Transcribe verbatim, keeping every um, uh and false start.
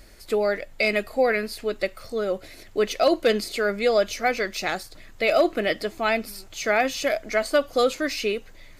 stored in accordance with the clue, which opens to reveal a treasure chest. They open it to find treasure, dress-up clothes for sheep,